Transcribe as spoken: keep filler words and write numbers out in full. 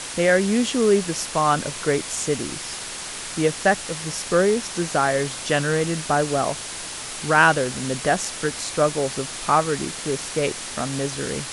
They are usually the spawn of great cities, the effect of the spurious desires generated by wealth, rather than the desperate struggles of poverty to escape from misery.